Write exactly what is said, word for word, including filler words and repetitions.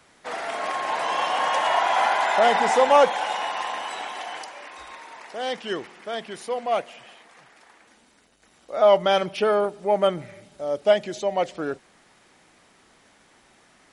Thank you so much. Thank you. Thank you so much. Well, Madam Chairwoman, uh, thank you so much for your